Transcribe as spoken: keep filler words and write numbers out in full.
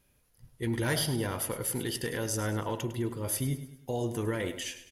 Im gleichen Jahr veröffentlichte er seine Autobiographie "All the Rage".